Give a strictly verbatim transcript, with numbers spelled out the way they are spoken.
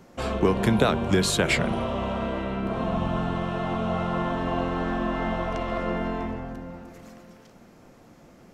will conduct this session.